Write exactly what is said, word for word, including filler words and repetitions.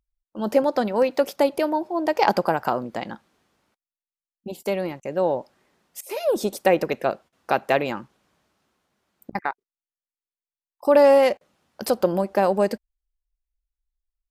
もう手元に置いときたいって思う本だけ後から買うみたいなにしてるんやけど、線引きたい時とかってあるやん。なんかこれちょっともう一回覚えと